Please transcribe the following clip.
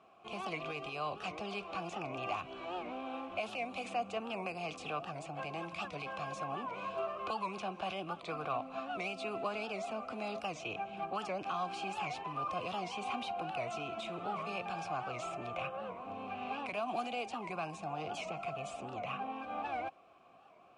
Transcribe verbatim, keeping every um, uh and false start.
캐슬 라디오 가톨릭 방송입니다. 에프엠 백사 점 영 메가헤르츠로 방송되는 가톨릭 방송은 복음 전파를 목적으로 매주 월요일에서 금요일까지 오전 아홉 시 사십 분부터 열한 시 삼십 분까지 주 오 회 방송하고 있습니다. 그럼 오늘의 정규 방송을 시작하겠습니다.